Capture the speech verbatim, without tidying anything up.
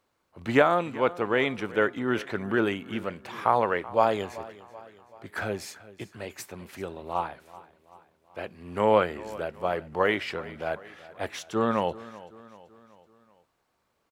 beyond what the range of their ears can really even tolerate. Why is it? Because it makes them feel alive. That noise, that vibration, that external